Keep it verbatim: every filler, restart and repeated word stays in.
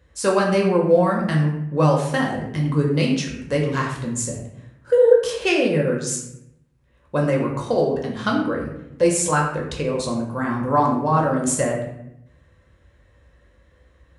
So when they were warm and well-fed and good-natured, they laughed and said, "Who cares?" When they were cold and hungry, they slapped their tails on the ground or on the water and said,